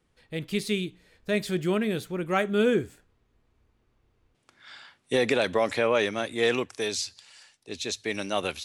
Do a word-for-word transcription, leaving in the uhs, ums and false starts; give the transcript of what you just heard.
And Kissy, thanks for joining us. What a great move. Yeah, g'day, Bronk. How are you, mate? Yeah, look, there's there's just been another